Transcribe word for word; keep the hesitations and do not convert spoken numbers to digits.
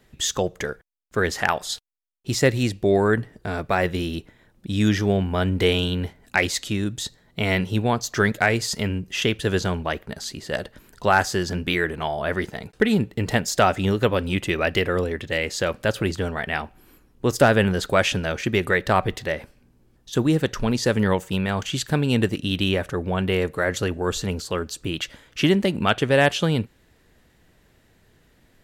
sculptor for his house. He said he's bored uh, by the usual mundane ice cubes, and he wants drink ice in shapes of his own likeness, he said. Glasses and beard and all, everything. Pretty in- intense stuff. You can look it up on YouTube. I did earlier today, so that's what he's doing right now. Let's dive into this question, though. Should be a great topic today. So we have a twenty-seven-year-old female. She's coming into the E D after one day of gradually worsening slurred speech. She didn't think much of it, actually, and